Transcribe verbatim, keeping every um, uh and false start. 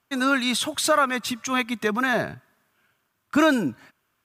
늘 이 속사람에 집중했기 때문에 그런